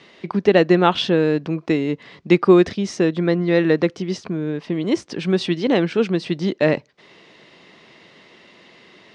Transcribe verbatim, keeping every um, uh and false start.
Écouter la démarche, heu, donc des des co-autrices, heu, du manuel d'activisme, heu, féministe, je me suis dit la même chose, je me suis dit: «Eh»